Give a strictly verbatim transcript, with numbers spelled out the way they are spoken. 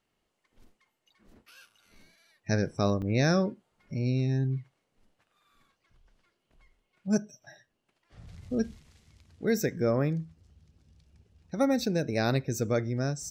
Have it follow me out, and... What? The... What? Where's it going? Have I mentioned that the Onyx is a buggy mess?